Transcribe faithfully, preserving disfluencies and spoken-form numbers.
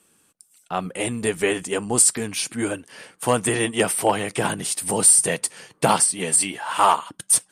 Am Ende werdet ihr Muskeln spüren, von denen ihr vorher gar nicht wusstet, dass ihr sie habt.